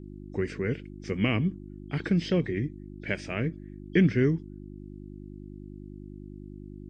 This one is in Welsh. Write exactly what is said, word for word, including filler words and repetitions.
gweithwyr, fy mam, ac yn llogi pethau, unrhyw